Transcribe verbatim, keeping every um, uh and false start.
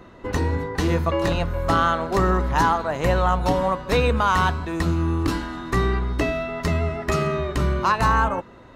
If I can't find work, how the hell I'm gonna pay my dues? I got a